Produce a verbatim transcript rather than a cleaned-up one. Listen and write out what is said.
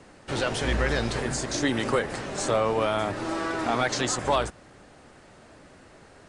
It was absolutely brilliant. It's extremely quick, so uh, I'm actually surprised.